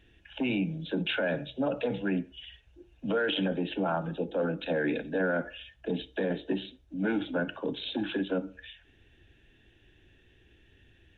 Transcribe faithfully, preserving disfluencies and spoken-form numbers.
themes and trends. Not every version of Islam is authoritarian. There are there's, there's this movement called Sufism,